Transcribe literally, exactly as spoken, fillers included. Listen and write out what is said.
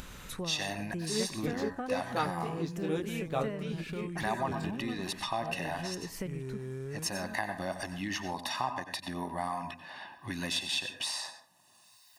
Chen Sluter dot com, and I wanted to do this podcast. It's a kind of an unusual topic to do around relationships.